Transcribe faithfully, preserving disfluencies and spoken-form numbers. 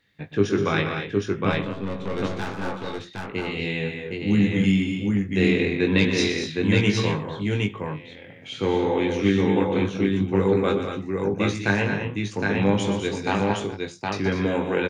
to survive to survive, not to understand uh, will be the the next the next unicorns. So it's really important it's really to grow, important to but grow. But this time, this for the time, most of the most of the startups, it's even more relevant